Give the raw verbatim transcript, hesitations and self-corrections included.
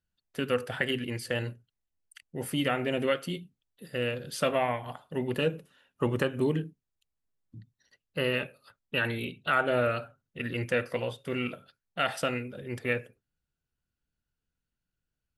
تقدر تحاكي الإنسان. وفي عندنا دلوقتي آه، سبع روبوتات. روبوتات دول آه، يعني أعلى الإنتاج، خلاص دول أحسن إنتاجات.